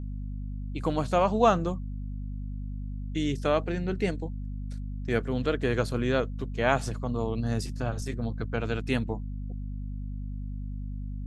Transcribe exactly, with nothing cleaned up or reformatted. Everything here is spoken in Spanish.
Y como estaba jugando y estaba perdiendo el tiempo, te iba a preguntar que de casualidad, ¿tú qué haces cuando necesitas así como que perder tiempo?